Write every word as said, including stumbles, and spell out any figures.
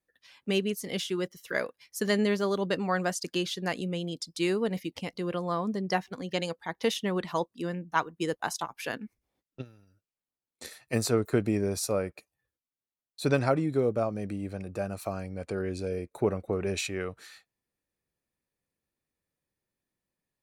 Maybe it's an issue with the throat. So then there's a little bit more investigation that you may need to do. And if you can't do it alone, then definitely getting a practitioner would help you. And that would be the best option. And so it could be this like, so then how do you go about maybe even identifying that there is a quote unquote issue?